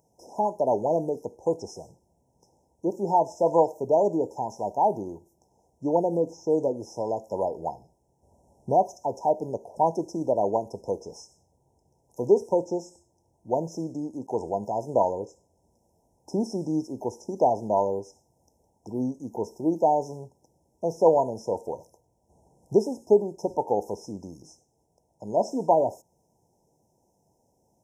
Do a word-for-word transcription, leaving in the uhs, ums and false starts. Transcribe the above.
account that I want to make the purchase in. If you have several Fidelity accounts like I do, you want to make sure that you select the right one. Next, I type in the quantity that I want to purchase. For this purchase, one C D equals one thousand dollars, two C Ds equals two thousand dollars, three equals three thousand dollars, and so on and so forth. This is pretty typical for C Ds. Unless you buy a